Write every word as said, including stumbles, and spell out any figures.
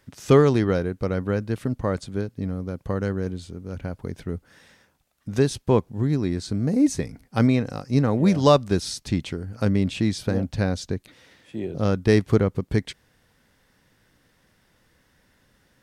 thoroughly read it, but I've read different parts of it. You know, that part I read is about halfway through. This book really is amazing. I mean, uh, you know, we yeah. love this teacher. I mean, she's fantastic. Yeah, she is. Uh, Dave put up a picture.